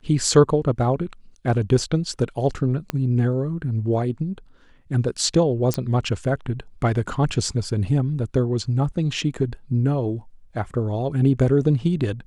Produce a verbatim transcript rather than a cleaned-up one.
He circled about it at a distance that alternately narrowed and widened, and that still wasn't much affected by the consciousness in him that there was nothing she could know, after all, any better than he did.